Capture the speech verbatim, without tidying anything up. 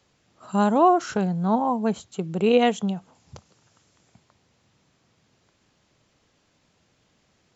хорошие новости брежнев